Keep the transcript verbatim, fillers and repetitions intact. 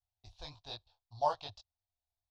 think that market